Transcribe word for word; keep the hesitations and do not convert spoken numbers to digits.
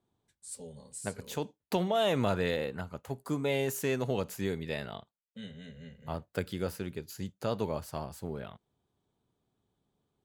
そうなんですよ。なんかちょっと前までなんか匿名性の方が強いみたいな、うんうんうんうん、あった気がするけど、ツイッターとかさ、そうやん。